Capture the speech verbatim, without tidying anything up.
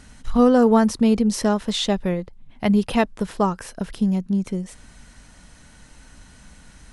Frollo once made himself a shepherd, and he kept the flocks of King Admetus.